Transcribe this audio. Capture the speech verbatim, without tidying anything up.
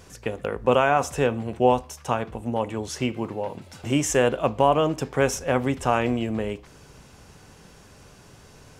together, but I asked him what type of modules he would want. He said a button to press every time you make